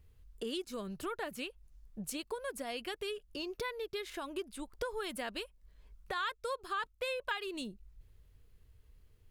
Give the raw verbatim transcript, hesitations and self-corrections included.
এই যন্ত্রটা যে যেকোনো জায়গাতেই ইন্টারনেটের সঙ্গে যুক্ত হয়ে যাবে তা তো ভাবতেই পারিনি!